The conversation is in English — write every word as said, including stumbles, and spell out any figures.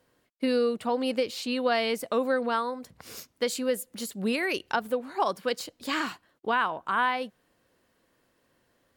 who told me that she was overwhelmed, that she was just weary of the world, which, yeah, wow, I